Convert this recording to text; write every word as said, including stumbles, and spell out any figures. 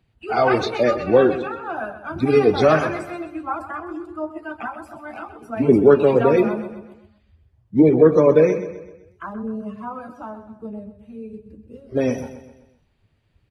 You I was at work. I'm doing a job. I understand if you lost hours, you can go pick up hours somewhere else. Like, you ain't work all day? You ain't work all day? I mean, how else are you going to pay the bill? Man.